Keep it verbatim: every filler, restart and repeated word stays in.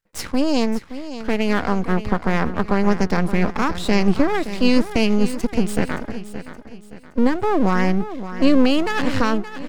Between creating your own group program or going with a done-for-you option, here are a few things to consider. Number one, you may not have